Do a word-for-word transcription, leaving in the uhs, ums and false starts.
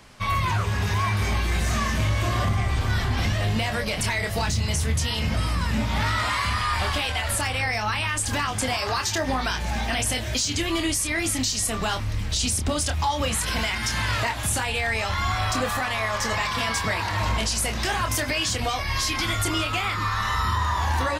I never get tired of watching this routine. Okay, that side aerial. I asked Val today, I watched her warm up, and I said, is she doing a new series? And she said, well, she's supposed to always connect that side aerial to the front aerial to the back handspring. And she said, good observation. Well, she did it to me again. Throw